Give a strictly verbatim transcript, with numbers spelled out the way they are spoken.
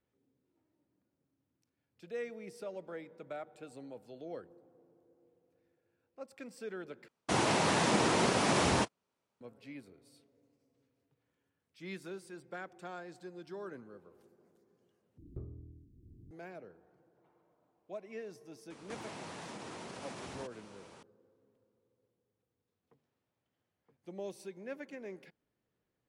Today we celebrate the baptism of the Lord. Let's consider the of Jesus. Jesus is baptized in the Jordan River. Matter. What is the significance of the Jordan River? The most significant encounter